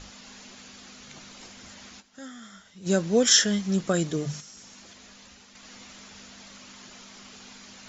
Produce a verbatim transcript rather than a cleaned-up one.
Я больше не пойду.